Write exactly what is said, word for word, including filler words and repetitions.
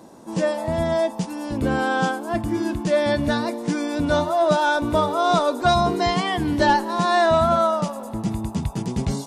切なくて泣くのはもうごめんだよ。